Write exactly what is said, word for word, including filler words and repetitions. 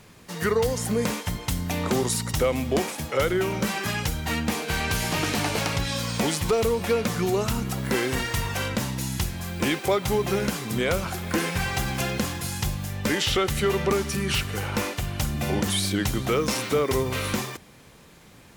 Грозный, Курск, Тамбов, Орел. Пусть дорога гладкая и погода мягкая, ты, шофер, братишка, будь всегда здоров.